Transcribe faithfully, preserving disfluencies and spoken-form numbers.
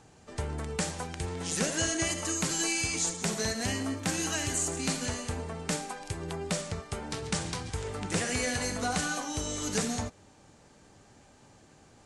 Je devenais tout gris, je pouvais même plus respirer. Derrière les barreaux de mon